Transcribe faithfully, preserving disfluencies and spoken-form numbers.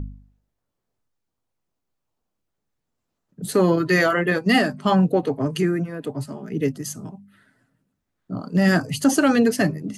そう。で、あれだよね。パン粉とか牛乳とかさ、入れてさ。あね、ひたすらめんどくさいんだよね。